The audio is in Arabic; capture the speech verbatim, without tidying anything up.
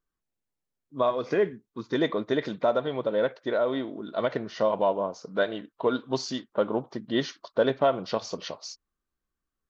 ما قلت لك قلت لك قلت لك البتاع ده فيه متغيرات كتير قوي، والاماكن مش شبه بعضها صدقني. كل بصي، تجربه الجيش مختلفه من شخص لشخص.